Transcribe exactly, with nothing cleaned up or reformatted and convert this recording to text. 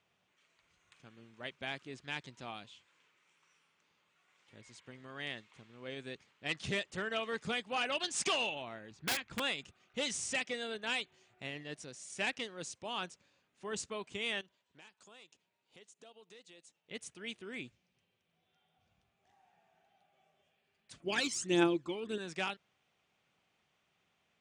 Coming right back is McIntosh. Tries to spring Moran, coming away with it. And turnover, Klink wide open, scores! Matt Klink, his second of the night. And it's a second response for Spokane. Matt Klink hits double digits. It's three three. Twice now, Golden has gotten